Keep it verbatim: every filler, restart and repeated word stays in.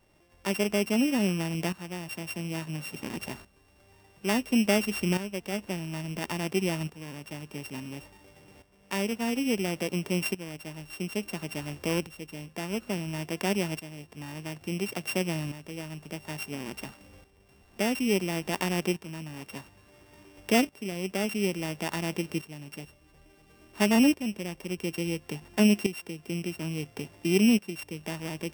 Azerbaycan'ın rayonlarında hava əsasən yağmursuz olacaq. Lakin bəzi şimal və qərb rayonlarında arabir yağıntılı olacağı gözlənilir. Ayrı-ayrı yerlərdə intensiv olacağı, şimşək çaxacağı, dolu düşəcək, dağlıq rayonlarda qar yağacağı ehtimali var, gündüz əksər rayonlarda yağıntıda fasilə olacaq. Bəzi yerlərdə arabir duman olacaq. Qərb küləyi bəzi yerlərdə arabir güclənəcək. Havanın temperatürü gecə yeddi, on iki isti, gündüz on yeddi, iyirmi iki isti, dağlarda